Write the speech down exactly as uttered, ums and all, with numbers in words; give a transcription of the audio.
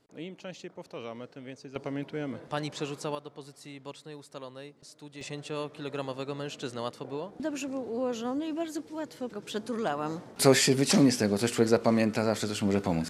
Im częściej powtarzamy, tym więcej zapamiętujemy. Pani przerzucała do pozycji bocznej ustalonej sto dziesięciokilogramowego mężczyznę. Łatwo było? Dobrze był ułożony i bardzo łatwo go przeturlałam. Coś się wyciągnie z tego, coś człowiek zapamięta, zawsze coś może pomóc.